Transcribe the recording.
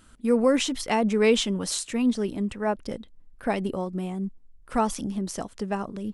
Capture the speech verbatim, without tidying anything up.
"Your worship's adoration was strangely interrupted," cried the old man, crossing himself devoutly.